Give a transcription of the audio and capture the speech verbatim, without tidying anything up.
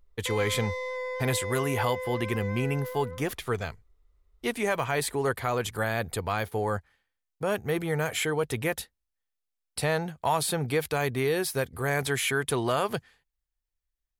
situation, and it's really helpful to get a meaningful gift for them. If you have a high school or college grad to buy for, but maybe you're not sure what to get, ten awesome gift ideas that grads are sure to love.